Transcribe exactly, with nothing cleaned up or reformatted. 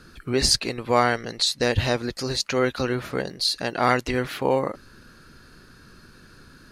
risk environments that have little historical reference and are therefore